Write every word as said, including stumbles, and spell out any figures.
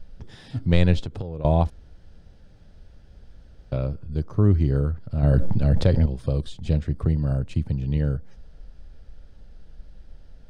managed to pull it off. Uh, the crew here, our our technical folks, Gentry Creamer, our chief engineer,